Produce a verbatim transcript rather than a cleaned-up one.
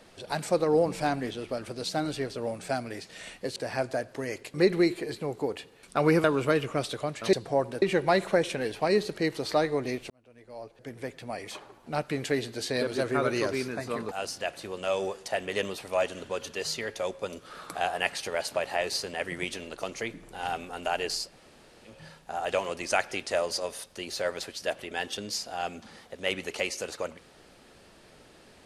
And for their own families as well, for the sanity of their own families, is to have that break. Midweek is no good. And we have hours right across the country. It's important. That, my question is, why is the people of Sligo, Leitrim and Donegal been victimised, not being treated the same as everybody else? Thank you. As the Deputy will know, ten million was provided in the budget this year to open uh, an extra respite house in every region in the country, um, and that is... Uh, I don't know the exact details of the service which the Deputy mentions. Um, it may be the case that it's going to be